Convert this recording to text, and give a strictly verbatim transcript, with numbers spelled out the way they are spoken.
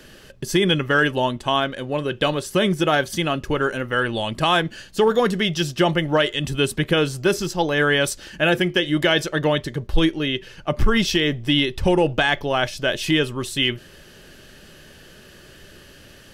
seen in a very long time, and one of the dumbest things that I have seen on Twitter in a very long time. So we're going to be just jumping right into this because this is hilarious, and I think that you guys are going to completely appreciate the total backlash that she has received.